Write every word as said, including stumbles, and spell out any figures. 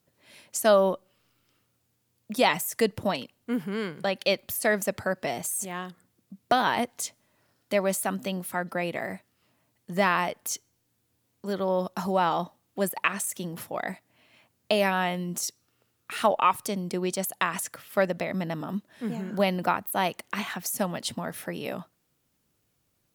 So yes, good point. Mm-hmm. Like it serves a purpose. Yeah. But there was something far greater that little Joel was asking for. And how often do we just ask for the bare minimum mm-hmm. when God's like, I have so much more for you?